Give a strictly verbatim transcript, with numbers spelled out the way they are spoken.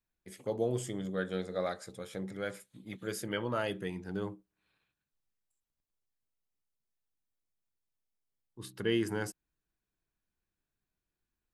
E ficou bom os filmes do Guardiões da Galáxia. Tô achando que ele vai ir por esse mesmo naipe aí, entendeu? Os três, né?